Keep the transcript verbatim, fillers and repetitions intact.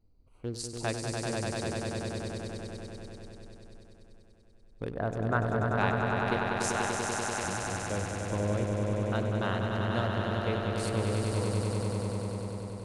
But as a matter of fact, get the boy and man, not the soul.